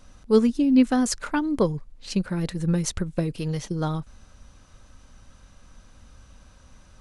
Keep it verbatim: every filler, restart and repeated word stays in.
"Will the universe crumble?" she cried with the most provoking little laugh.